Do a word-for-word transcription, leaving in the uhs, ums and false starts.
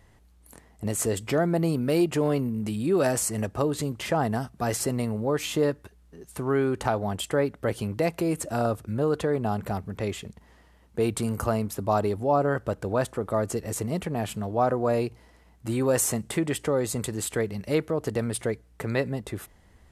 And it says Germany may join the U S in opposing China by sending warship through Taiwan Strait, breaking decades of military non-confrontation. Beijing claims the body of water, but the West regards it as an international waterway. The U S sent two destroyers into the strait in April to demonstrate commitment to